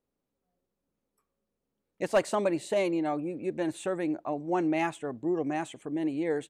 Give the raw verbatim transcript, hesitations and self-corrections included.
It's like somebody saying, you know, you, you've been serving a one master, a brutal master for many years,